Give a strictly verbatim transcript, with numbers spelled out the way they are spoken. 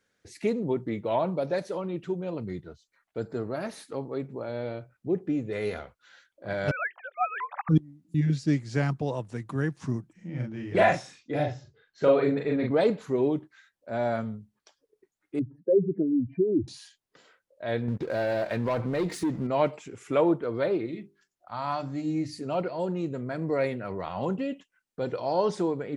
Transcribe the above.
Skin would be gone, but that's only two millimeters. But the rest of it uh, would be there. Uh, Use the example of the grapefruit. In the, uh... Yes, yes. So in, in the grapefruit, um, it's basically juice. And, uh, and what makes it not float away are these, not only the membrane around it, but also if